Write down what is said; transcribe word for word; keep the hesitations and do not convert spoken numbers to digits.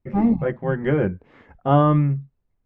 Okay. Like we're good. Um,